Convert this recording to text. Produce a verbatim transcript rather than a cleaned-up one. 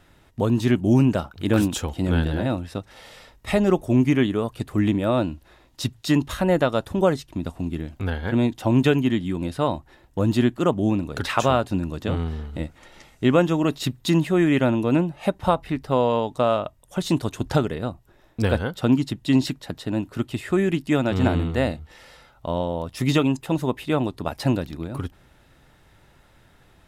먼지를 모은다 이런 그렇죠. 개념이잖아요. 네네. 그래서 팬으로 공기를 이렇게 돌리면 집진 판에다가 통과를 시킵니다. 공기를. 네. 그러면 정전기를 이용해서 먼지를 끌어 모으는 거예요. 그렇죠. 잡아두는 거죠. 음. 예. 일반적으로 집진 효율이라는 거는 헤파 필터가 훨씬 더 좋다 그래요. 그러니까 네. 전기 집진식 자체는 그렇게 효율이 뛰어나진 음. 않은데 어, 주기적인 청소가 필요한 것도 마찬가지고요. 그렇...